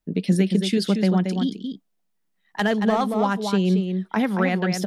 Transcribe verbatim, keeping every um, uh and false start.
because they because can they choose what they, choose want, what they want to eat. And I, and love, I love watching, watching, I have I random, random stuff